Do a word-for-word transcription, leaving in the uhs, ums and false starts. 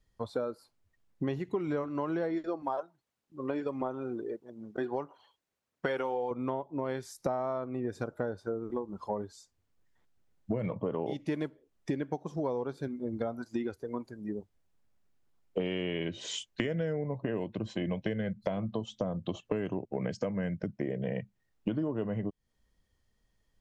O sea, s- México le- no le ha ido mal, no le ha ido mal en, en béisbol, pero no, no está ni de cerca de ser de los mejores. Bueno, Y pero tiene, tiene pocos jugadores en, en grandes ligas, tengo entendido. eh, s- tiene uno que otro, sí, no tiene tantos, tantos, pero honestamente tiene, yo digo que México